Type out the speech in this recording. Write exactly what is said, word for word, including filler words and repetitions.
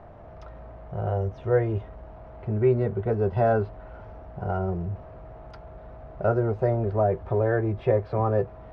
Uh, it's very convenient because it has um, other things like polarity checks on it.